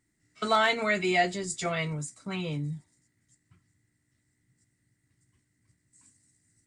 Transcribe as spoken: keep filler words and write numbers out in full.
The line where the edges join was clean.